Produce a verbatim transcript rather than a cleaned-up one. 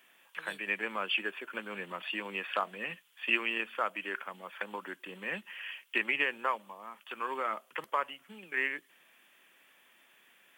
ခိုင်ပြည်နယ်တွင်းမှာရှိတဲ့စစ်ကနမျိုးတွေမှာစီယုံရေးစမယ်စီယုံရေးစပြီးတဲ့အခါမှာဆိုင်းဘုတ်တွေတင်မယ်တင်ပြီးတဲ့နောက်မှာကျွန်တော်တို့ကပါတီညှိနှိုင်း